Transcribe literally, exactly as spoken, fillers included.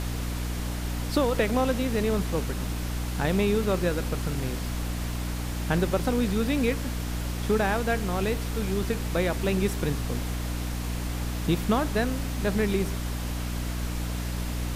So technology is anyone's property. I may use or the other person may use. And the person who is using it should have that knowledge to use it by applying his principles. If not, then definitely